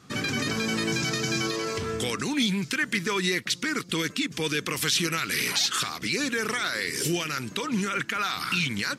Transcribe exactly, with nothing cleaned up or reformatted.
Con un intrépido y experto equipo de profesionales, Javier Herráez, Juan Antonio Alcalá, Iñaki